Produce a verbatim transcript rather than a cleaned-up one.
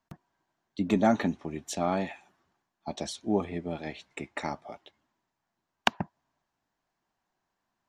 Die Gedankenpolizei hat das Urheberrecht gekapert.